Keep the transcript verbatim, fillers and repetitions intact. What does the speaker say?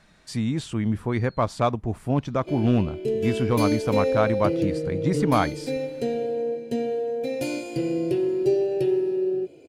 isso e me foi repassado por fonte da coluna, disse o jornalista Macário Batista. E disse mais: